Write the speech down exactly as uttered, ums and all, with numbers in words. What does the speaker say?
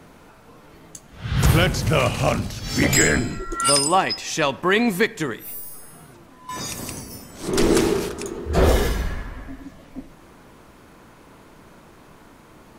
Let the hunt begin. The light shall bring victory.